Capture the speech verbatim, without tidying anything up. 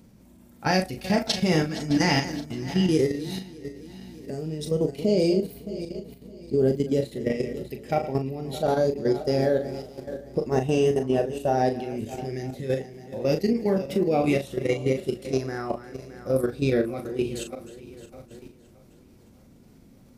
I have to catch him in that, and he is down in his little cave. Do what I did yesterday. Put the cup on one side, right there. Put my hand on the other side, get him to swim into it. Although it didn't work too well yesterday, he actually came out over here, and luckily he